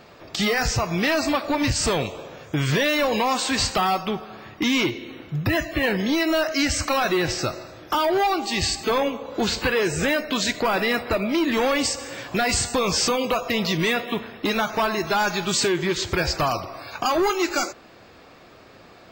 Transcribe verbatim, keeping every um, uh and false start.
que essa mesma comissão venha ao nosso Estado e determina e esclareça aonde estão os trezentos e quarenta milhões na expansão do atendimento e na qualidade do serviço prestado. A única